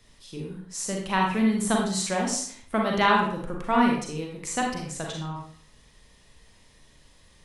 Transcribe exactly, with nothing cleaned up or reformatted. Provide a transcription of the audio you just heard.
"Hugh," said Catherine in some distress, from a doubt of the propriety of accepting such an offer.